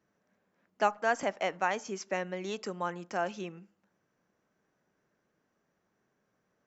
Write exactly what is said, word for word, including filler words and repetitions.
Doctors have advised his family to monitor him